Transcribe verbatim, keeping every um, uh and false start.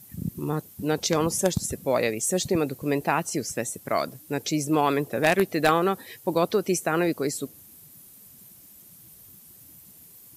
Ma, znači ono sve što se pojavi, sve što ima dokumentaciju, sve se proda. Znači iz momenta, verujte da ono, pogotovo ti stanovi koji su